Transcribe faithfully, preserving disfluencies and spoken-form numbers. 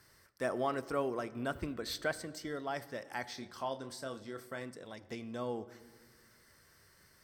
that want to throw like nothing but stress into your life, that actually call themselves your friends, and like they know